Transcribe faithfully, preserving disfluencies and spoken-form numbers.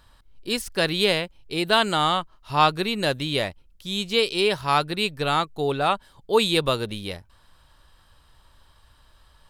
इस करियै एह्‌दा नांऽ हागरी नदी ऐ की जे एह् हागरी ग्रांऽ कोला होइयै बगदी ऐ।